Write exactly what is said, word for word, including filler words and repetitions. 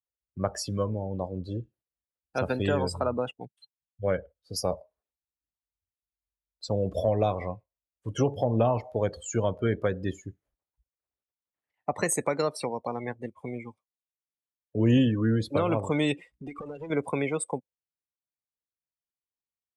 maximum, hein, on arrondit. À Ça vingt fait, heures, on heu sera là-bas, je pense. ouais, c'est ça. Si on prend large, hein. Faut toujours prendre large pour être sûr un peu et pas être déçu. Après, c'est pas grave si on voit pas la mer dès le premier jour. Oui, oui, oui, c'est pas Non, le grave. premier, dès qu'on arrive le premier jour, ce qu'on